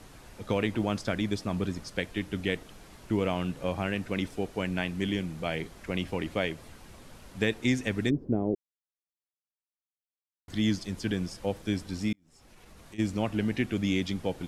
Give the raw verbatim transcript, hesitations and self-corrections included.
According to one study, this number is expected to get to around one hundred twenty-four point nine million by twenty forty-five. There is evidence now increased incidence of this disease is not limited to the aging population.